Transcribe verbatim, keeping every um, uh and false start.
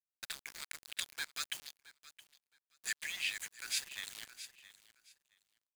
même pas tout, même pas tout. Et puis j'ai vu passer, j'ai vu passer, j'ai vu passer.